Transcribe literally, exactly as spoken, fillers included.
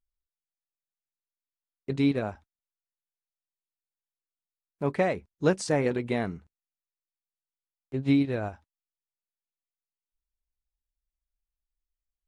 Adida. Okay, let's say it again. Adida.